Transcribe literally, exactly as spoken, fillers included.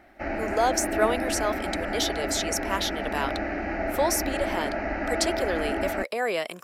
who loves throwing herself into initiatives she is passionate about. Full speed ahead, particularly if her area includes